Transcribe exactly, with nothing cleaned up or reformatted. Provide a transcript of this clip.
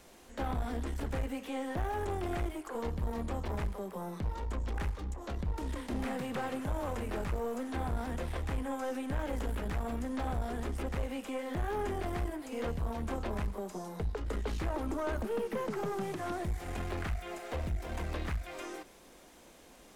So baby, get loud and let it go, boom, boom, boom, boom, boom. And everybody know what we got going on. They know every night is a phenomenon. So baby, get loud and let them hear, boom, boom, boom, boom, boom. Show them what we got going on.